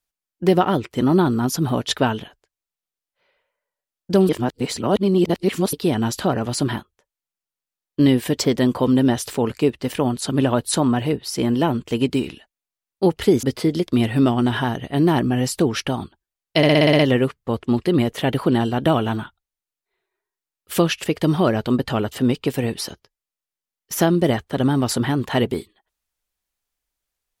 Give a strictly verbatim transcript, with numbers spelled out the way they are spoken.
Det var alltid någon annan som hört skvallret. De fick genast höra vad som hänt. Nu för tiden kom det mest folk utifrån som ville ha ett sommarhus i en lantlig idyll. Och pris betydligt mer humana här än närmare storstan, eller uppåt mot de mer traditionella Dalarna. Först fick de höra att de betalat för mycket för huset. Sen berättade man vad som hänt här i byn.